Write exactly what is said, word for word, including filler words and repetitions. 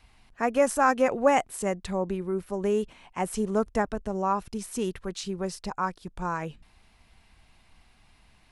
"I guess I'll get wet," said Toby ruefully, as he looked up at the lofty seat which he was to occupy.